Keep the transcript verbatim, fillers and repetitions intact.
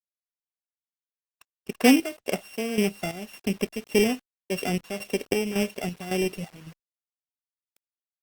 The conduct of foreign affairs, in particular, was entrusted almost entirely to him.